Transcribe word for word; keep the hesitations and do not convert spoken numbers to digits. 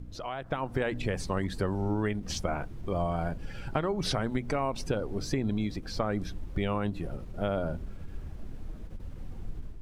So I had that on V H S and I used to rinse that. Like, and also in regards to well, seeing the music saves behind you, uh,